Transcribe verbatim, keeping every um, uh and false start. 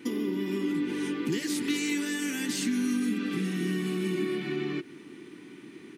Place me where I should be.